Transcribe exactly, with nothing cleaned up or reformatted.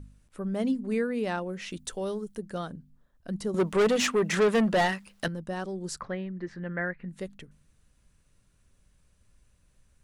For many weary hours she toiled at the gun, until the British were driven back and the battle was claimed as an American victory.